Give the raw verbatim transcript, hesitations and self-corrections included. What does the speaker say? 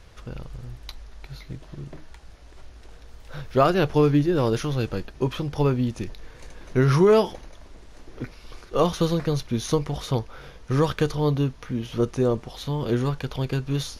Frère, casse les couilles. Je vais arrêter la probabilité d'avoir des choses dans les packs. Option de probabilité. Le joueur hors soixante-quinze plus, cent pour cent. Joueur quatre-vingt-deux plus, vingt et un pour cent. Et joueur quatre-vingt-quatre plus,